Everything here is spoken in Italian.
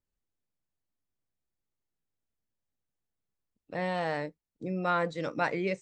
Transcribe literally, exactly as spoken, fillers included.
Eh, immagino, ma io